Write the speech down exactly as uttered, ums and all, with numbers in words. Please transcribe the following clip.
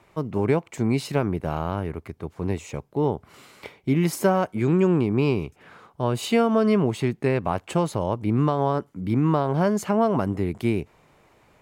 노력 중이시랍니다. 이렇게 또 보내주셨고, 일사육육님이 어, 시어머님 오실 때 맞춰서 민망한, 민망한 상황 만들기.